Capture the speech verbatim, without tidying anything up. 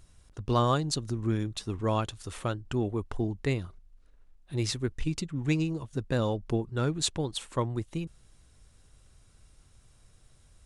The blinds of the room to the right of the front door were pulled down, and his repeated ringing of the bell brought no response from within.